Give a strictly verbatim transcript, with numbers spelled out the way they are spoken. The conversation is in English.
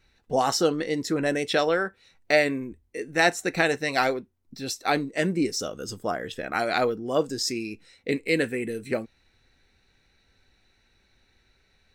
blossom into an N H L er. And that's the kind of thing I would just, I'm envious of as a Flyers fan. I, I would love to see an innovative young